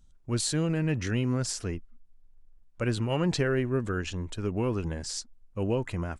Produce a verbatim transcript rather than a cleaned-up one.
was soon in a dreamless sleep, but his momentary reversion to the wilderness awoke him after